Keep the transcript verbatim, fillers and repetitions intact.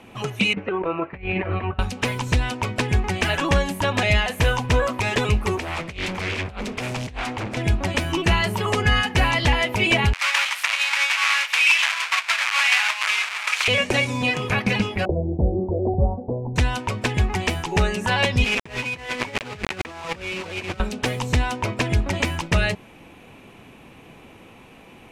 Muke tuwa mu kai nan ba. A ruwan sama ya sauko garin ku. Ga suna ga lafiya. Shekan yin hakan ga wanzami.